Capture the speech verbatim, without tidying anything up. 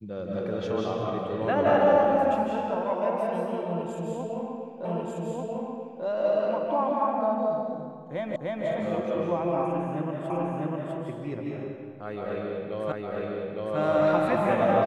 ده ده كده شغل عفاريت ورعب لا لا لا بقى. لا مفيش مفيش حتى وراه، هي بتفهمنا ان الصورة ان الصورة آه، مقطوعة من عرض عليها. فهي هي مش فكرة مش موضوع عامة على السلم، هي برضه ست هي برضه ست كبيرة. ايوه ايوه اللي هو فحفيدها بقى